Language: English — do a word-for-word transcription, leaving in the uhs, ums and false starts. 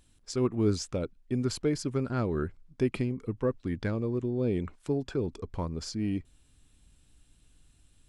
So it was that, in the space of an hour, they came abruptly down a little lane, full tilt upon the sea.